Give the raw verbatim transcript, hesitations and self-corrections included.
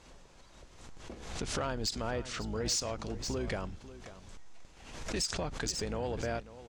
The frame is made from recycled blue gum. This clock has been all about